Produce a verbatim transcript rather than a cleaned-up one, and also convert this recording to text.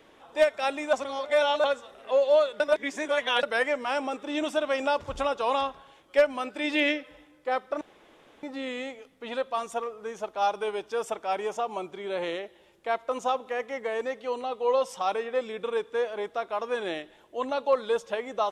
ਤੇ ਅਕਾਲੀ ਦਾ ਸਰਕਾਰ ਕੇ ਨਾਲ ਉਹ ਡੀਸੀ ਦੇ ਕਾਜ ਬਹਿ ਗਏ। ਮੈਂ ਮੰਤਰੀ ਜੀ ਨੂੰ ਸਿਰਫ ਇੰਨਾ ਪੁੱਛਣਾ ਚਾਹੁੰਦਾ ਕਿ ਮੰਤਰੀ ਜੀ ਕੈਪਟਨ ਜੀ ਪਿਛਲੇ ਪੰਜ ਸਾਲ ਦੀ ਸਰਕਾਰ ਦੇ ਵਿੱਚ ਸਰਕਾਰੀ ਸਾਹਿਬ ਮੰਤਰੀ ਰਹੇ। ਕੈਪਟਨ ਸਾਹਿਬ ਕਹਿ ਕੇ ਗਏ ਨੇ ਕਿ ਉਹਨਾਂ ਕੋਲ ਸਾਰੇ ਜਿਹੜੇ ਲੀਡਰ ਰੇਤੇ ਰੇਤਾ ਕੱਢਦੇ ਨੇ ਉਹਨਾਂ ਕੋਲ ਲਿਸਟ ਹੈਗੀ ਦਸ